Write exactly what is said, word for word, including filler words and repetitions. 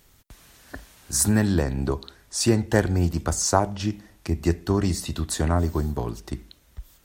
Snellendo, sia in termini di passaggi che di attori istituzionali coinvolti.